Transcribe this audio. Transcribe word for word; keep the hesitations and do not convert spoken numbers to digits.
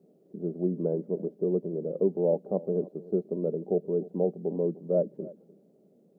As weed management, we're still looking at an overall comprehensive system that incorporates multiple modes of action.